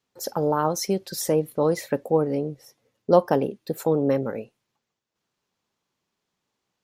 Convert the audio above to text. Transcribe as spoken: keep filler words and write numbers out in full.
allows you to save voice recordings locally to phone memory.